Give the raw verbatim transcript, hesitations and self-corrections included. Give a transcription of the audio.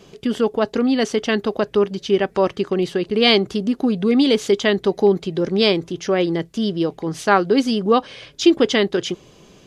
chiuso quattromilaseicentoquattordici rapporti con i suoi clienti, di cui duemilaseicento conti dormienti, cioè inattivi o con saldo esiguo, cinquecentocinquanta